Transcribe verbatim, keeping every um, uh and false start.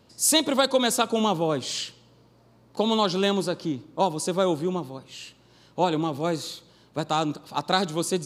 sempre vai começar com uma voz, como nós lemos aqui. Ó, oh, você vai ouvir uma voz. Olha, uma voz vai estar atrás de você